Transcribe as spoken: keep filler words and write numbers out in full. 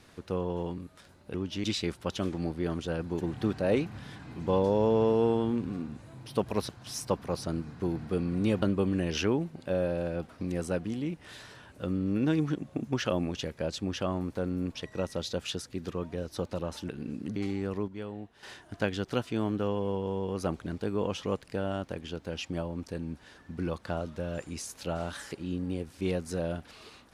To ludzie dzisiaj w pociągu mówią, że był tutaj, bo sto procent byłbym, nie bym nie żył, e, mnie zabili. No i musiałem uciekać, musiałem ten przekraczać te wszystkie drogi, co teraz robią. Także trafiłem do zamkniętego ośrodka, także też miałem ten blokadę i strach i niewiedzę.